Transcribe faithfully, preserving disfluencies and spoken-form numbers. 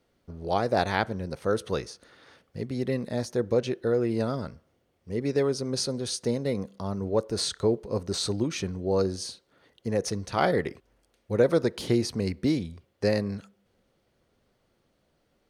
why that happened in the first place. Maybe you didn't ask their budget early on. Maybe there was a misunderstanding on what the scope of the solution was in its entirety. Whatever the case may be, then